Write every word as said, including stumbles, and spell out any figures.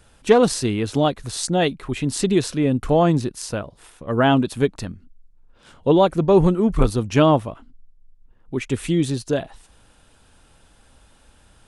Jealousy is like the snake which insidiously entwines itself around its victim, or like the Pohon Upas of Java, which diffuses death.